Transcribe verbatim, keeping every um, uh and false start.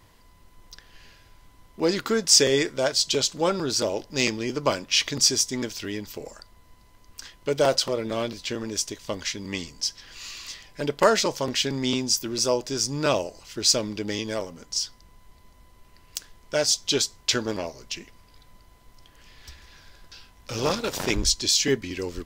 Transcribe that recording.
Well, you could say that's just one result, namely the bunch consisting of three and four. But that's what a non-deterministic function means. And a partial function means the result is null for some domain elements. That's just terminology. A lot of things distribute over